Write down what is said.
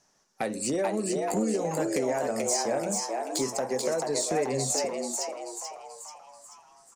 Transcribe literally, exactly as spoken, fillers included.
Al diablo cuida una criada anciana que está detrás de su herencia.